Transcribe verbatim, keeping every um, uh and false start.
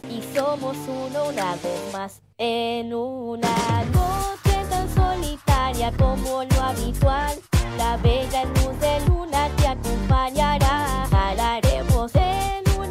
Y somos uno una vez más en una noche tan solitaria como lo habitual. La bella luz de luna te acompañará. Jalaremos